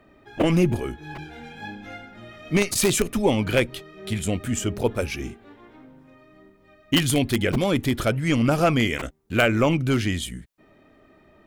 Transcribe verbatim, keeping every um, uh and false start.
en hébreu. Mais c'est surtout en grec qu'ils ont pu se propager. Ils ont également été traduits en araméen, la langue de Jésus.